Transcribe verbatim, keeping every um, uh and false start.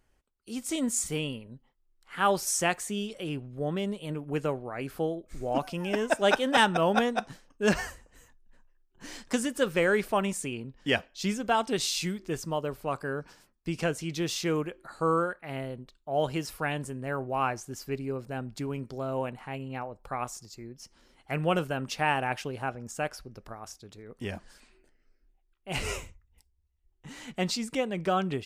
It's insane how sexy a woman in with a rifle walking is. Like, in that moment, because it's a very funny scene. Yeah. She's about to shoot this motherfucker because he just showed her and all his friends and their wives this video of them doing blow and hanging out with prostitutes. And one of them, Chad, actually having sex with the prostitute. Yeah. And she's getting a gun to